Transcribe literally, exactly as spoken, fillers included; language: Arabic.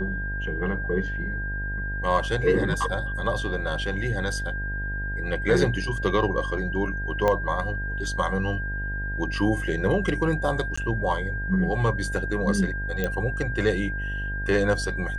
شغاله كويس فيها. ما هو عشان ليها ناسها، انا اقصد ان عشان ليها ناسها انك لازم تشوف تجارب الاخرين دول وتقعد معاهم وتسمع منهم وتشوف، لان ممكن يكون انت عندك اسلوب معين وهم بيستخدموا اساليب ثانيه، فممكن تلاقي تلاقي نفسك محتاج